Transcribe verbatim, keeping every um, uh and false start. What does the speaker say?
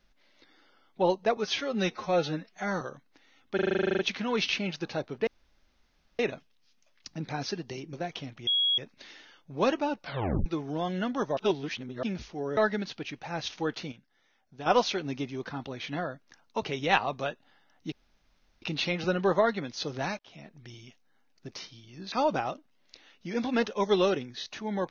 Well, that would certainly cause an error, but, but you can always change the type of data and pass it a date. Well, that can't be it. What about the wrong number of arguments? You're looking for arguments, but you passed fourteen. That'll certainly give you a compilation error. Okay, yeah, but you can change the number of arguments, so that can't be the tease. How about you implement overloadings, two or more